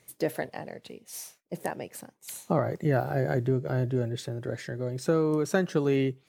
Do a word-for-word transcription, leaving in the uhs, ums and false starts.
different energies, if that makes sense. All right. Yeah, I, I do I do understand the direction you're going. So essentially,